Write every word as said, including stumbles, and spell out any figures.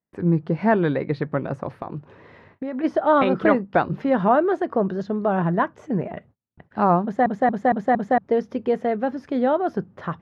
mycket hellre lägger sig på den där soffan. Jag blir så avundsjuk, för jag har en massa kompisar som bara har lagt sig ner. Ja. Och så här, och så här, och så här, och så här, och så här. Jag tycker jag så här, varför ska jag vara så tapp